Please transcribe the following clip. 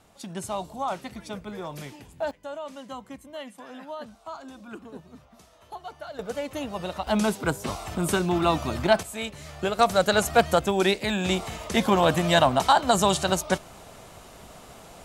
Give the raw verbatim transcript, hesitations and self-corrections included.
xi disa u kwart jekk iċċempil li ommi. Tara għamil dawk it-tnejn fuq il-wan, aqliblu. Ma taqlib, tejtejwa bil-qa M Espresso. Nselmula wkoll. Grazzi lil ħafna telespettaturi illi jkunu qegħdin jarawna. Għandna żewġ telespettaturi